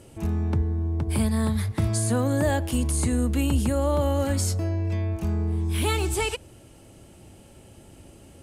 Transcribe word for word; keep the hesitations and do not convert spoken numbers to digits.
And I'm so lucky to be yours. And you take it